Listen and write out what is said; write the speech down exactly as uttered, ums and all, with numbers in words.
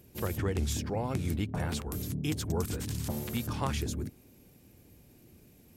By creating strong, unique passwords, it's worth it. Be cautious with